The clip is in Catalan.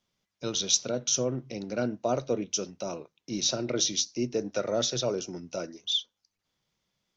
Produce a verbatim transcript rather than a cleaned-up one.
Els estrats són en gran part horitzontal i s'han resistit en terrasses a les muntanyes.